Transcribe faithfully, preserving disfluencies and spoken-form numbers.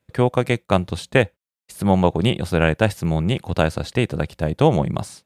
強化月間として質問箱に寄せられた質問に答えさせていただきたいと思います。